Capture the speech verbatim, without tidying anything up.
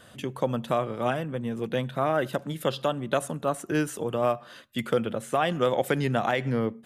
YouTube-Kommentare rein, wenn ihr so denkt, ha, ich habe nie verstanden, wie das und das ist oder wie könnte das sein, oder auch wenn ihr eine eigene